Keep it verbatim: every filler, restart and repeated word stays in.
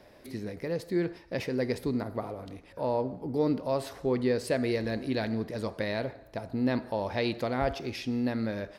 Tízen keresztül esetleg ezt tudnák vállalni. A gond az, hogy személy ellen irányult ez a per, tehát nem a helyi tanács és nem